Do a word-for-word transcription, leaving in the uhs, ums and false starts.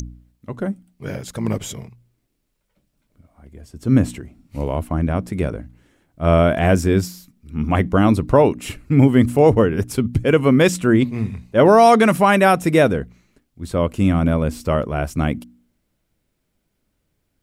Okay. Yeah, it's coming up soon. I guess it's a mystery. We'll all find out together. Uh, as is Mike Brown's approach moving forward. It's a bit of a mystery mm. that we're all going to find out together. We saw Keon Ellis start last night.